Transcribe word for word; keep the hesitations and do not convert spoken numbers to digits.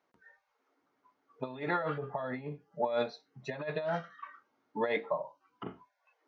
The leader of the party was Gennady Raikov.